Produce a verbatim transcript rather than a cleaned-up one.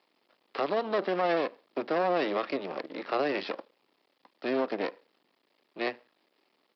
頼んだ手前歌わないわけにはいかないでしょ。というわけでね、